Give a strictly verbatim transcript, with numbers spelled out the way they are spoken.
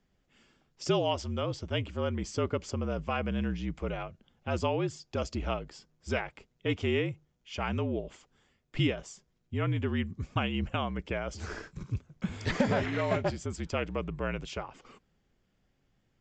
Still awesome though, so thank you for letting me soak up some of that vibe and energy you put out. As always, Dusty hugs. Zach, aka Shine the Wolf. P S. You don't need to read my email on the cast. You don't want to since we talked about the burn at the shop.